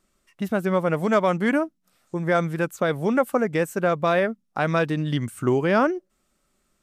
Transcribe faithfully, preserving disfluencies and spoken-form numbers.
Diesmal sind wir auf einer wunderbaren Bühne und wir haben wieder zwei wundervolle Gäste dabei. Einmal den lieben Florian.